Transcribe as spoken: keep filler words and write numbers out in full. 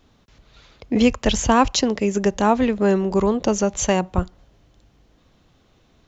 виктор савченко изготавливаем грунтозацепа